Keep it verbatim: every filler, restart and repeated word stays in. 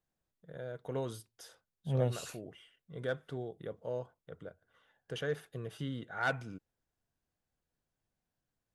كلوزد، سؤال ماشي. مقفول. اجابته يا بآه يا بلا. انت شايف ان في عدل